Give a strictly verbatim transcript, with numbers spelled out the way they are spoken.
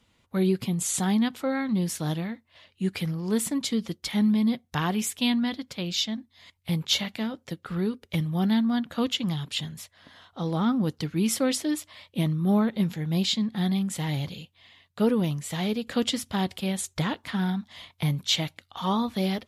where you can sign up for our newsletter, you can listen to the ten-minute body scan meditation, and check out the group and one-on-one coaching options, along with the resources and more information on anxiety. Go to anxiety coaches podcast dot com and check all that